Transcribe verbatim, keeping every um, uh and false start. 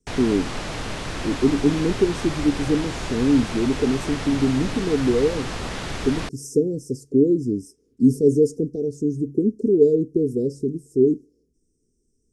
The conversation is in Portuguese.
Sim. Ele ele não conhecia direito as emoções, e ele começa a entender muito melhor como que são essas coisas e fazer as comparações do quão cruel e perverso ele foi.